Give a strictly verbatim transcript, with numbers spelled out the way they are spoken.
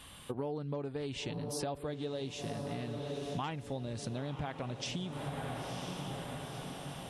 their role in motivation and self-regulation and mindfulness and their impact on achievement.